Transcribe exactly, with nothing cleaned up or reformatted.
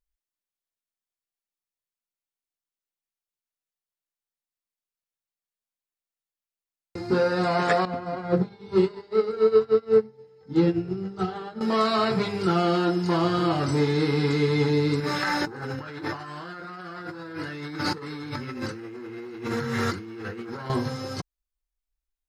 என் ஆன்மாவின் ஆன்மாவே உம்மை ஆராதனை செய்கின்றேன் இறைவா.